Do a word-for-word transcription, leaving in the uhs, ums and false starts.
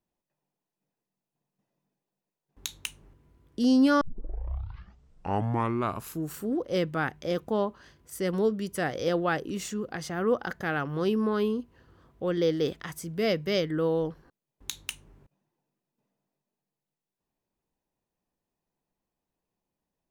iyán, àmàlà, fùfú, ẹ̀bà, ẹ̀kọ, sẹ̀móbítà, ẹ̀wà, iṣu, àsáró, àkàrà, mọ́ínmọ́ín, ọ̀lẹ̀lẹ̀ àti bẹ́ẹ̀ bẹ́ẹ̀ lọ.